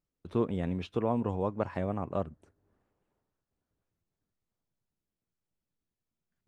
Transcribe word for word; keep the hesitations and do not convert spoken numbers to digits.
طو- يعني مش طول عمره هو اكبر حيوان على الارض.